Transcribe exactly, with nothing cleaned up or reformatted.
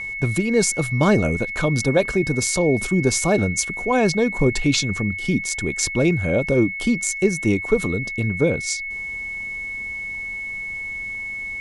The Venus of Milo that comes directly to the soul through the silence requires no quotation from Keats to explain her, though Keats is the equivalent in verse.